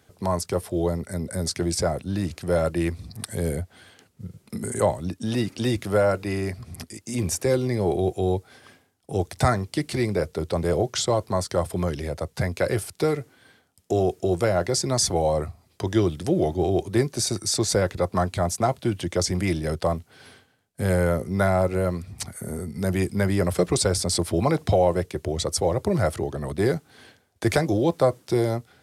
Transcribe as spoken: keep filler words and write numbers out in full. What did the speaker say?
Man ska få en, en, en ska vi säga, likvärdig, eh, ja, lik, likvärdig inställning och, och, och, och tanke kring detta, utan det är också att man ska få möjlighet att tänka efter och, och väga sina svar på guldvåg. Och det är inte så, så säkert att man kan snabbt uttrycka sin vilja, utan eh, när, eh, när, vi, när vi genomför processen så får man ett par veckor på sig att svara på de här frågorna. Och det, det kan gå åt att eh,